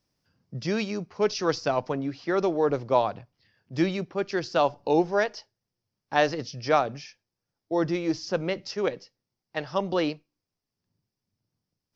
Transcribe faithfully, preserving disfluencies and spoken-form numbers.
Do you put yourself, when you hear the Word of God, do you put yourself over it as its judge, or do you submit to it and humbly